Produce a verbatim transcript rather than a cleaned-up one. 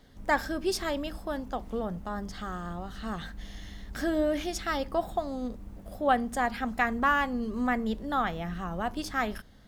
แต่คือพี่ชัยไม่ควรตกหล่นตอนเช้าอะค่ะคือพี่ชัยก็คงควรจะทำการบ้านมานิดหน่อยอะค่ะว่าพี่ชัย